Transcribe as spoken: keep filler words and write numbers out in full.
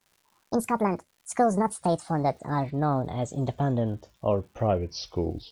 In Scotland, schools not state-funded are known as independent or private schools.